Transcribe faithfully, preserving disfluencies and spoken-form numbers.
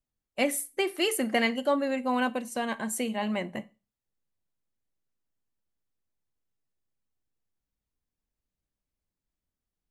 Es difícil tener que convivir con una persona así realmente.